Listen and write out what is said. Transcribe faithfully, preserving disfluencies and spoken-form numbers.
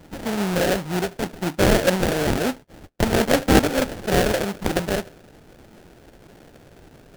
Some uh, beautiful people in my life, and I just wanted to share incredible